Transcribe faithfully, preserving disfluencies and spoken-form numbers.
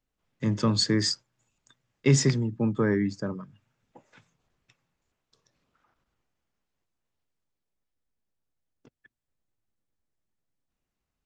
Entonces, ese es mi punto de vista, hermano.